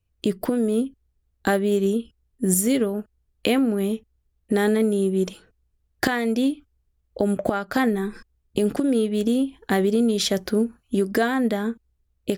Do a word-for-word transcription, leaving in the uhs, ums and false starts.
ikumi, abiri, ziro, emwe, naana n'ibiri. Kandi omu kwakana enkumi ibiri abiri n'ishatu Uganda